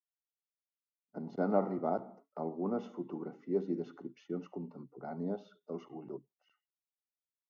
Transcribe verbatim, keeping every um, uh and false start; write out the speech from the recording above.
Ens han arribat algunes fotografies i descripcions contemporànies dels golluts.